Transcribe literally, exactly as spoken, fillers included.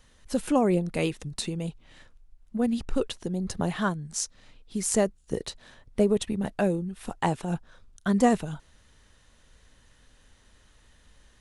Sir Florian gave them to me. When he put them into my hands, he said that they were to be my own for ever and ever.